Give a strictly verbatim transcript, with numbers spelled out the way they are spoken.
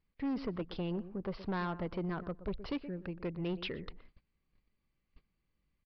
True, said the king, with a smile that did not look particularly good-natured.